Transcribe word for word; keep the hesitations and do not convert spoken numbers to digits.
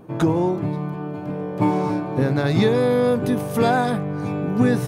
gold, and I yearn to fly with